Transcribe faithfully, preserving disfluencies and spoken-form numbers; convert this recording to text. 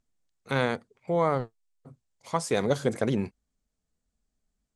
อ่าพวกข้อเสียมันก็คือการได้ยิน